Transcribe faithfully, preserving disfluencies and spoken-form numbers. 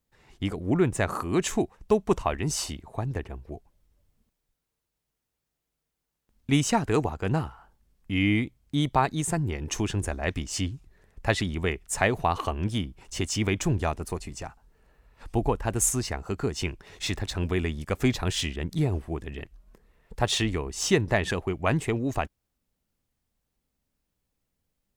一个无论在何处都不讨人喜欢的人物。里夏德·瓦格纳于一八一三年出生在莱比锡，他是一位才华横溢且极为重要的作曲家。不过，他的思想和个性使他成为了一个非常使人厌恶的人。他持有现代社会完全无法